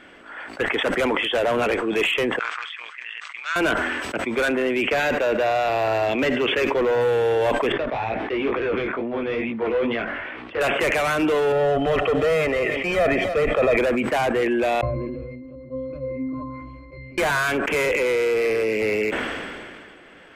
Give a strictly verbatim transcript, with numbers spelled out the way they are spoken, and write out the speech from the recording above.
perché sappiamo che ci sarà una recrudescenza il prossimo fine settimana, la più grande nevicata da mezzo secolo a questa parte. Io credo che il comune di Bologna se la stia cavando molto bene, sia rispetto alla gravità del sia anche eh,